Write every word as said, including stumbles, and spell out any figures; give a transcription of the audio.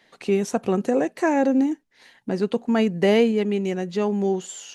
Porque essa planta ela é cara, né? Mas eu tô com uma ideia, menina, de almoço.